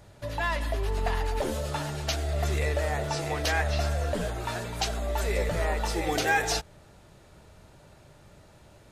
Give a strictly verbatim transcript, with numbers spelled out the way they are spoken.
Fibonacci.